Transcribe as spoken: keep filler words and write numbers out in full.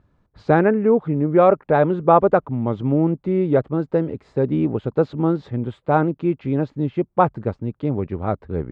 سینن لیوُکھ New York Times باپتھ اکھ مضموٗن تہِ یتھ منٛز تٔمۍ اقتصٲدی وسعتس منٛز ہندوستان کہِ چینس نِش پتھ گژھنٕکہِ کینٛہہ وجوٗہات ہٲوِ۔